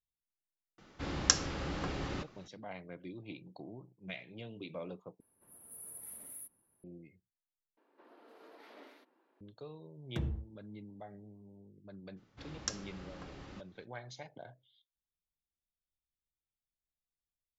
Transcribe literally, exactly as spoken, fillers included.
Mình sẽ bàn về biểu hiện của nạn nhân bị bạo lực học. Mình cứ nhìn mình nhìn bằng mình mình thứ nhất mình nhìn vào mình phải quan sát đã.